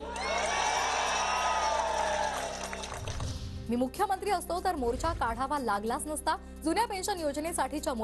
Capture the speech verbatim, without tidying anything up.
मी मुख्यमंत्री असतो तर मोर्चा काढावा लागलाच नसता. जुन्या पेन्शन योजनेसाठीच्या